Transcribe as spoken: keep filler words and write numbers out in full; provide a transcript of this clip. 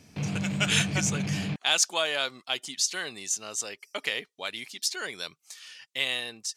He's like, ask why I'm, I keep stirring these. And I was like, okay, why do you keep stirring them? And